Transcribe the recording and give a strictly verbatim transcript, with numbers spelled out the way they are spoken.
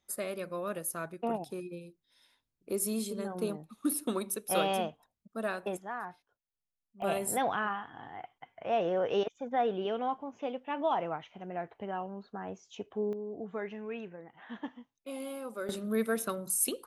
série agora, sabe? É, Porque exige, né, não tempo. mesmo. São muitos episódios e É, muitas temporadas. exato. É, Mas não, a, é, eu, esses aí eu não aconselho pra agora. Eu acho que era melhor tu pegar uns mais tipo o Virgin River, né? é, o Virgin River são cinco